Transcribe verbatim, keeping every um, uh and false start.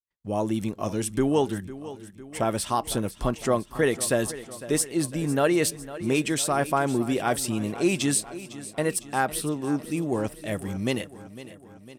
while leaving others bewildered. Travis Hopson of Punch Drunk Critics says, "This is the nuttiest major sci-fi movie I've seen in ages, and it's absolutely worth every minute."